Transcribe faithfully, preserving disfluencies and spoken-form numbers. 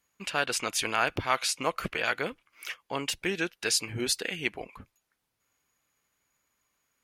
Teil des Nationalparks Nockberge und bildet dessen höchste Erhebung.